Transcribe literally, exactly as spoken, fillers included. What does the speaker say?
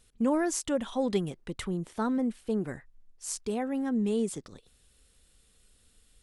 Nora stood holding it between thumb and finger, staring amazedly.